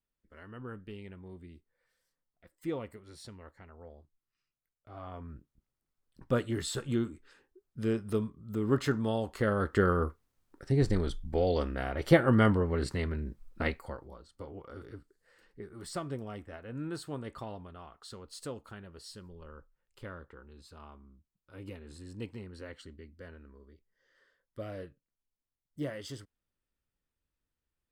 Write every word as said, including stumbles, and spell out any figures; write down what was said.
but I remember him being in a movie. I feel like it was a similar kind of role. Um, but you're so you, the the the Richard Mall character. I think his name was Bull in that. I can't remember what his name in Night Court was, but it, it was something like that. And in this one, they call him Monarch, so it's still kind of a similar character. And his um again, his his nickname is actually Big Ben in the movie. But yeah, it's just